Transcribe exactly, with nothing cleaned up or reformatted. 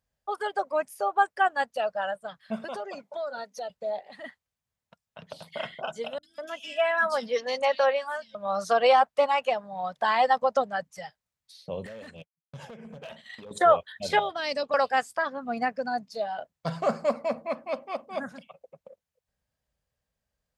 そうするとごちそうばっかんなっちゃうからさ、太る一方なっちゃって。自分の機嫌はもう自分で取ります。もうそれやってなきゃもう大変なことになっちゃう。そうだよね。よく商わかる。商売どころかスタッフもいなくなっちゃう。